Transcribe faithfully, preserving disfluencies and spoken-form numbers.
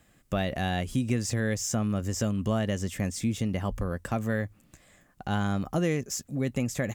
but uh, he gives her some of his own blood as a transfusion to help her recover. Um, other weird things start